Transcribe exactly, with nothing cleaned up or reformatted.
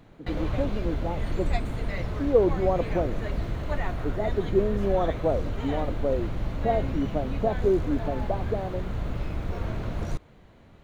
Because you're thinking, is that the field you want to play? Is that the game you want to play? Do you want to play chess? Are you playing checkers? Are you playing backgammon?